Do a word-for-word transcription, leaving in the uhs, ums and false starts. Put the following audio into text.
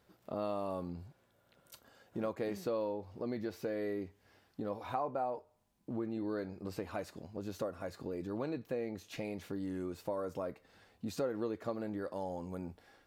Um, you know, okay, so let me just say, you know, how about when you were in, let's say, high school? Let's just start in high school age. Or when did things change for you as far as like you started really coming into your own? When